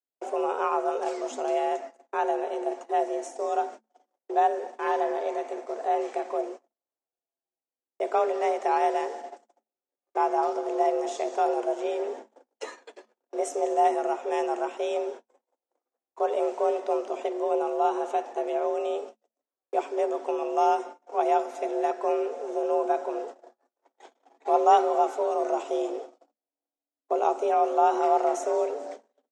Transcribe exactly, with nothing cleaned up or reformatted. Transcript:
ثم أعظم البشريات على مائدة هذه السورة، بل على مائدة القرآن ككل. لقول الله تعالى بعد أعوذ بالله من الشيطان الرجيم: بسم الله الرحمن الرحيم، قل إن كنتم تحبون الله فاتبعوني يحببكم الله ويغفر لكم ذنوبكم والله غفور رحيم. قل أطيعوا الله والرسول